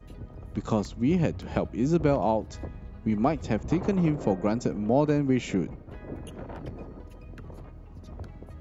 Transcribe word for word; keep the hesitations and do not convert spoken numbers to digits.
Because we had to help Isabel out, we might have taken him for granted more than we should.